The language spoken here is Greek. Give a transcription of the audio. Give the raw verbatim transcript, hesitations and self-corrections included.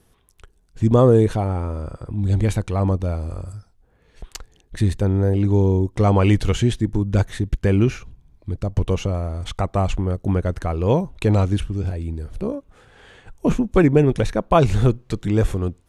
Θυμάμαι, είχα, μου είχαν πιάσει τα κλάματα. Ξέρεις, ήταν λίγο κλάμα λύτρωσης, τύπου εντάξει, επιτέλους, μετά από τόσα σκατά, ας πούμε, ακούμε κάτι καλό και να δεις που δεν θα γίνει αυτό. Ώσπου περιμένουμε κλασικά πάλι το, το τηλέφωνο